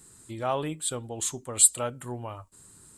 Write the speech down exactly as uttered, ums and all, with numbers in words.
Bigàl·lics amb el substrat romà.